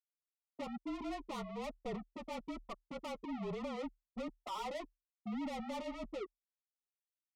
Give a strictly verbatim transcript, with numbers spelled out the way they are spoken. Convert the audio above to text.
संपूर्ण सामन्यात परीक्षकाचे पक्षपाती निर्णय हे फारच स्थिर असणारे होते.